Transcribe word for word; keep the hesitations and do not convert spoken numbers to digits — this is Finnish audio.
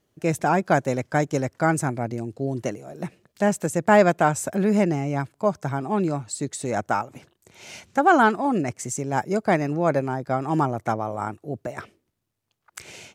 Kestä aikaa teille kaikille Kansanradion kuuntelijoille. Tästä se päivä taas lyhenee ja kohtahan on jo syksy ja talvi. Tavallaan onneksi, sillä jokainen vuoden aika on omalla tavallaan upea.